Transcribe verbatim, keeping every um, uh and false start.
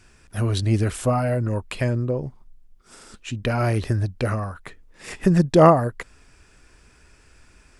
There was neither fire nor candle. She died in the dark. In the dark!